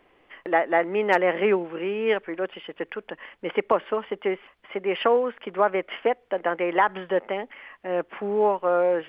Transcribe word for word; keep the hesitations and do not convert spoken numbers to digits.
La, la mine allait réouvrir, puis là, tu sais, c'était tout... Mais c'est pas ça, c'était, c'est des choses qui doivent être faites dans des laps de temps euh, pour euh,